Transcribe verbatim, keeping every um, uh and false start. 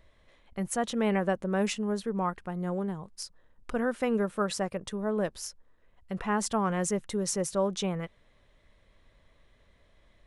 in such a manner that the motion was remarked by no one else, put her finger for a second to her lips, and passed on as if to assist old Janet.